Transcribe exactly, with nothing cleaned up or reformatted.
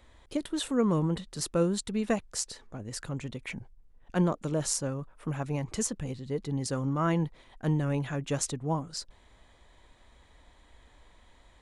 Kit was for a moment disposed to be vexed by this contradiction, and not the less so from having anticipated it in his own mind and knowing how just it was.